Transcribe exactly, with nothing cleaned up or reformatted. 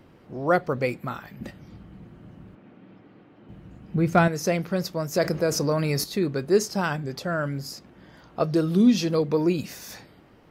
reprobate mind. We find the same principle in Second Thessalonians two, but this time the terms of delusional belief.